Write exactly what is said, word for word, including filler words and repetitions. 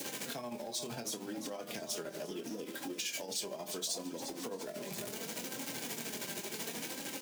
Com also has a rebroadcaster at Elliott Lake, which also offers some local programming.